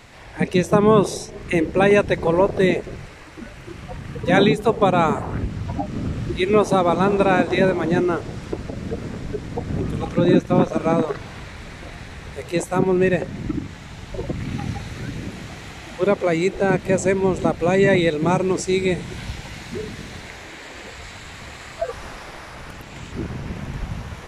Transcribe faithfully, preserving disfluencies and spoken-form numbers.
Aquí estamos en Playa Tecolote, ya listo para irnos a Balandra el día de mañana, porque el otro día estaba cerrado. Aquí estamos, mire, pura playita. ¿Qué hacemos? La playa y el mar nos sigue.